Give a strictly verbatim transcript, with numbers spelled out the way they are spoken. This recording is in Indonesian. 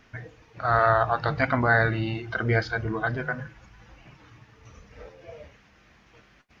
uh, ototnya kembali terbiasa dulu aja kan.